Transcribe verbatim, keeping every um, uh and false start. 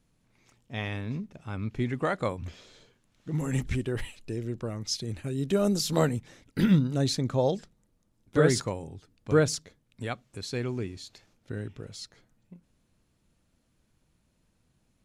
And I'm Peter Greco. Good morning, Peter. David Brownstein. How you doing this morning? Nice and cold? Very brisk. cold. Brisk. Yep, to say the least. Very brisk.